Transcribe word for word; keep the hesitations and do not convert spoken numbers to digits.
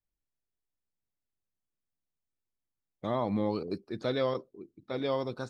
اه، ما هو ايطاليا وا- ايطاليا واخده كاس